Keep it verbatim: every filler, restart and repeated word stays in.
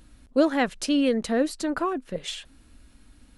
We'll have tea and toast and codfish.